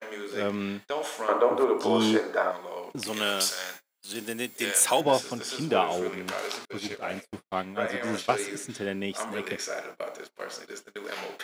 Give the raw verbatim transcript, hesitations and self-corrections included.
ähm, die so eine den, den, den Zauber von Kinderaugen versucht einzufangen. Also dieses, was ist hinter der nächsten Ecke?